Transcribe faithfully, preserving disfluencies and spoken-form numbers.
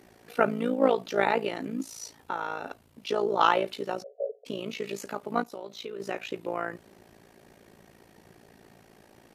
from New World Dragons, uh, July of two thousand fourteen. She was just a couple months old. She was actually born